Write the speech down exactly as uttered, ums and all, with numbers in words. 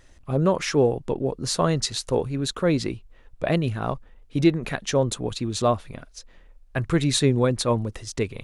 I'm not sure but what the scientists thought he was crazy, but anyhow, he didn't catch on to what he was laughing at, and pretty soon went on with his digging.